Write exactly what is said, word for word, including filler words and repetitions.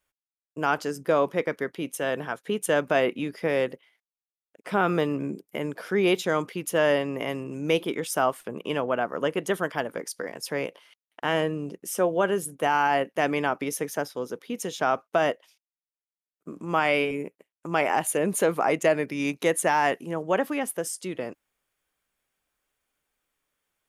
not just go pick up your pizza and have pizza, but you could come and and create your own pizza and and make it yourself and you know whatever, like a different kind of experience, right? And so what is that that may not be successful as a pizza shop, but my my essence of identity gets at, you know, what if we ask the student